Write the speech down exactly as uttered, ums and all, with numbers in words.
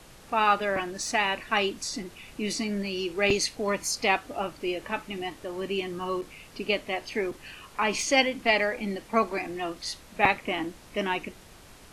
father on the sad heights and using the raised fourth step of the accompaniment, the Lydian mode, to get that through. I said it better in the program notes back then than I could